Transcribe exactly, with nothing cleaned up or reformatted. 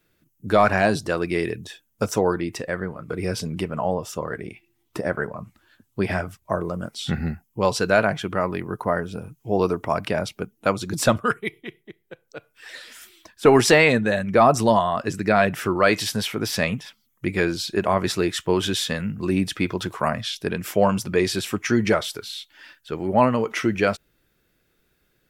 God has delegated authority to everyone, but he hasn't given all authority to everyone. We have our limits. Mm-hmm. Well said. That actually probably requires a whole other podcast, but that was a good summary. So we're saying then God's law is the guide for righteousness for the saint, because it obviously exposes sin, leads people to Christ. It informs the basis for true justice. So if we want to know what true justice